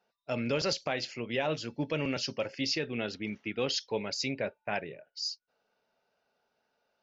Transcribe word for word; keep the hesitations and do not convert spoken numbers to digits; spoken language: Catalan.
Ambdós espais fluvials ocupen una superfície d'unes vint-i-dos coma cinc hectàrees.